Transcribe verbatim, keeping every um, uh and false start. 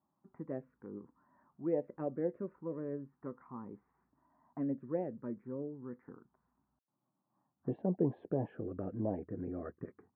Tedesco with Alberto Flores Darkais, and it's read by Joel Richards. There's something special about night in the Arctic.